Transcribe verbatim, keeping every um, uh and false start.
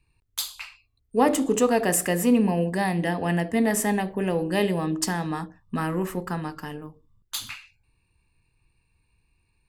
Watu kutoka kaskazini mwa Uganda wanapenda sana kula ugali wa mtama maarufu kama kalo.